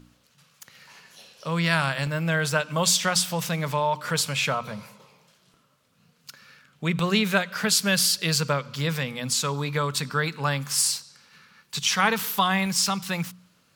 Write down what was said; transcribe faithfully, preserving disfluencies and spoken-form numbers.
Oh yeah, and then there's that most stressful thing of all, Christmas shopping. We believe that Christmas is about giving, and so we go to great lengths to try to find something